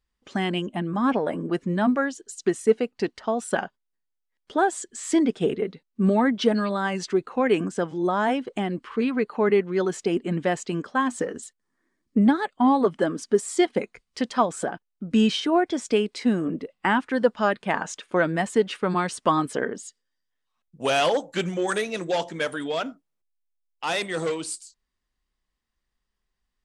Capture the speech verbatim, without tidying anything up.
planning, and modeling with numbers specific to Tulsa, plus syndicated, more generalized recordings of live and pre-recorded real estate investing classes, not all of them specific to Tulsa. Be sure to stay tuned after the podcast for a message from our sponsors. Well, good morning and welcome, everyone. I am your host,